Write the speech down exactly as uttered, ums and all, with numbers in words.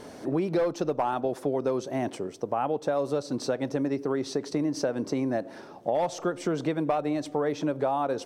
We go to the Bible for those answers. The Bible tells us in Second Timothy three, sixteen and seventeen that all Scripture is given by the inspiration of God, is